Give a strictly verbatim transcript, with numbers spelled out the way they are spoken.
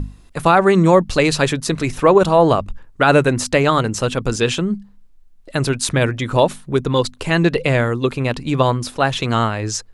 If I were in your place, I should simply throw it all up, rather than stay on in such a position," answered Smerdukov with the most candid air, looking at Ivan's flashing eyes.